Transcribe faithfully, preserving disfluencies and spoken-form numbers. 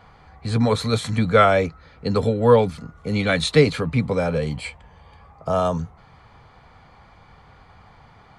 He's the most listened to guy in the whole world in the United States for people that age. Um,